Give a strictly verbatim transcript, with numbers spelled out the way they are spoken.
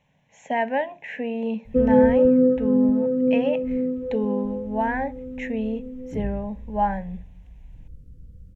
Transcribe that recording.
seven three nine two eight two one three zero one.